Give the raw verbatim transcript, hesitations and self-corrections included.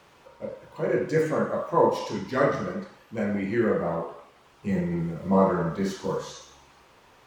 a, quite a different approach to judgment than we hear about in modern discourse.